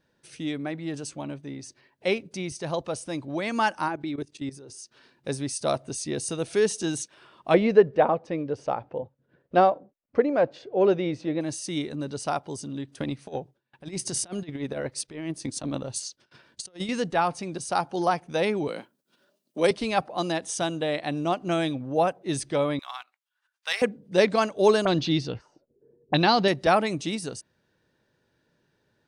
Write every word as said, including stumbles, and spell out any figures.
few, maybe you're just one of these, eight D's to help us think, where might I be with Jesus as we start this year? So the first is, are you the doubting disciple? Now, pretty much all of these you're going to see in the disciples in Luke twenty-four. At least to some degree, they're experiencing some of this. So are you the doubting disciple like they were? Waking up on that Sunday and not knowing what is going on. They had they'd gone all in on Jesus. And now they're doubting Jesus.